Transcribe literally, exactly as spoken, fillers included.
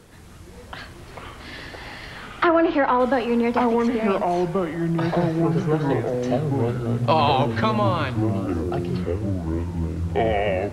I want to hear all about your near-death experience. I want to hear all about your near-death experience. Oh, come on. I can tell. Oh.